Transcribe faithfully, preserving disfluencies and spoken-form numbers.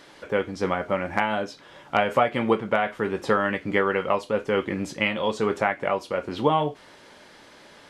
tokens that my opponent has. Uh, if I can whip it back for the turn, it can get rid of Elspeth tokens and also attack the Elspeth as well.